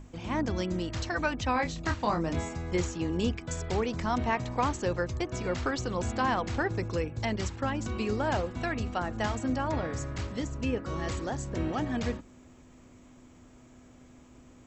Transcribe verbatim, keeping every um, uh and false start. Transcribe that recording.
Handling meet turbocharged performance. This unique, sporty compact crossover fits your personal style perfectly and is priced below thirty-five thousand dollars. This vehicle has less than one hundred